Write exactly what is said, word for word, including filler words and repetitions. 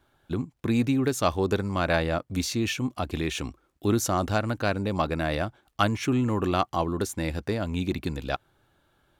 പ്രീതിയുടെ സഹോദരന്മാരായ വിശേഷും അഖിലേഷും ഒരു സാധാരണക്കാരന്റെ മകനായ അൻഷുലിനോടുള്ള അവളുടെ സ്നേഹത്തെ അംഗീകരിക്കുന്നില്ല.